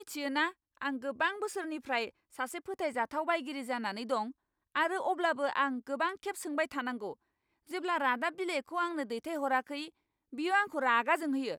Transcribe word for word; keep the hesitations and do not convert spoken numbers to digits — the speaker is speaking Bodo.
मिथियो ना आं गोबां बोसोरनिफ्राय सासे फोथायजाथाव बायगिरि जानानै दं आरो अब्लाबो आं गोबांखेब सोंबाय थानांगौ, जेब्ला रादाब बिलाइखौ आंनो दैथायहराखै, बियो आंखौ रागा जोंहोयो!